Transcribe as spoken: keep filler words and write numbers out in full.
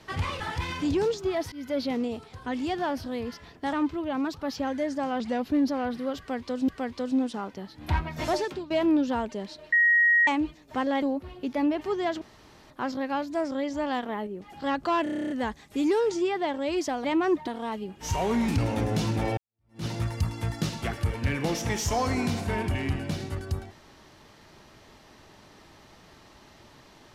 Dilluns, dia sis de gener, el dia dels Reis, darà un programa especial des de les deu fins a les dues per tots, per tots nosaltres. Posa-t'ho bé amb nosaltres. Parlar tu i també podràs els regals dels Reis de la ràdio. Recorda, dilluns, dia de Reis, el rem en ta ràdio. Soy no, y aquí en el bosque soy feliz.